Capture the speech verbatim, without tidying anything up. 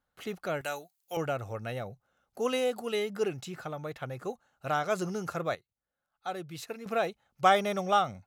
फ्लिपकार्टआव order हरनायाव गले-गले गोरोन्थि खालामबाय थानायखौ रागा जोंनो ओंखारबाय आरो बिसोरनिफ्राय बायनाय नंला आं।